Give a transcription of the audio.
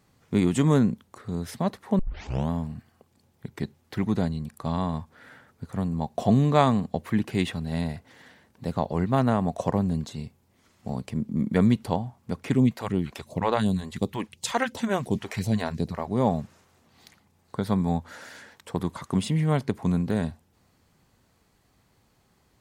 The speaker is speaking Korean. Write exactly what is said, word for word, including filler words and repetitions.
요즘은 그 스마트폰이랑 이렇게 들고 다니니까 그런 뭐 건강 어플리케이션에 내가 얼마나 뭐 걸었는지 뭐 이렇게 몇 미터, 몇 킬로미터를 이렇게 걸어 다녔는지가 또 차를 타면 그것도 계산이 안 되더라고요. 그래서 뭐 저도 가끔 심심할 때 보는데